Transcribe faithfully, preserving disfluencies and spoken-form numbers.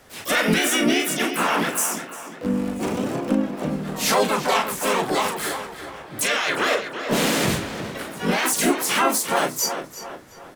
Get busy needs new comics. Shoulder block, foot block. Did I rip? Last Hoops House Buds.